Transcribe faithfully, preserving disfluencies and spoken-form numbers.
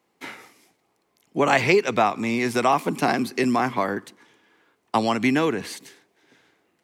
What I hate about me is that oftentimes in my heart, I want to be noticed.